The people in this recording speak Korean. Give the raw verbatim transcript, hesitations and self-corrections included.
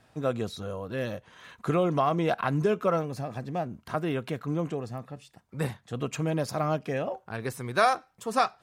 생각이었어요. 네. 그럴 마음이 안 될 거라는 생각하지만 다들 이렇게 긍정적으로 생각합시다. 네. 저도 초면에 사랑할게요. 알겠습니다. 초사